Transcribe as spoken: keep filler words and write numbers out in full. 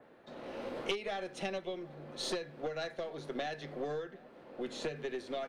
Eight out of ten of them said what I thought was the magic word, which said that it's not